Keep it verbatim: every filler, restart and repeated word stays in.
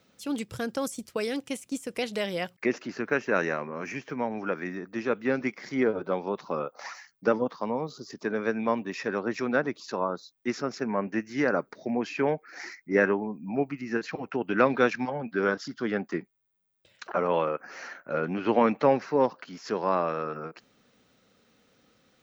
Du printemps citoyen, qu'est-ce qui se cache derrière? Qu'est-ce qui se cache derrière? Ben, justement, vous l'avez déjà bien décrit euh, dans votre, euh, dans votre annonce. C'est un événement d'échelle régionale et qui sera s- essentiellement dédié à la promotion et à la mobilisation autour de l'engagement de la citoyenneté. Alors, euh, euh, nous aurons un temps fort qui sera, euh,